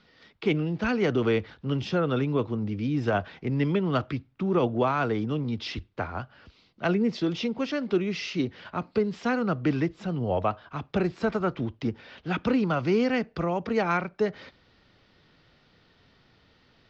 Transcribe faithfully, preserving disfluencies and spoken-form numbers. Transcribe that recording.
che in un'Italia dove non c'era una lingua condivisa e nemmeno una pittura uguale in ogni città, all'inizio del Cinquecento riuscì a pensare una bellezza nuova, apprezzata da tutti, la prima vera e propria arte